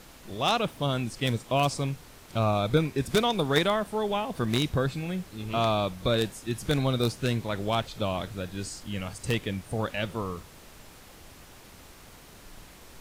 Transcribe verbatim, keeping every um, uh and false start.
A lot of fun. This game is awesome. Uh, been it's been on the radar for a while for me personally, mm-hmm. uh, but it's it's been one of those things like Watch Dogs that just you know has taken forever